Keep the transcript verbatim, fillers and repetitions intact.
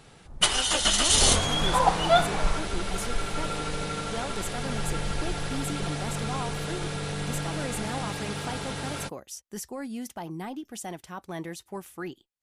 Well, Discover makes it quick, easy, and best of all, free. Discover is now offering FICO credit scores, the score used by ninety percent of top lenders, for free.